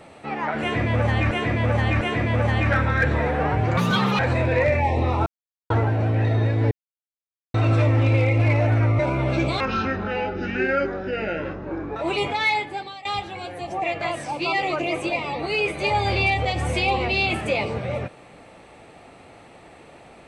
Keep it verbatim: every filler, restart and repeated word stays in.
Улетает замораживаться в стратосферу, друзья. Мы сделали это все вместе.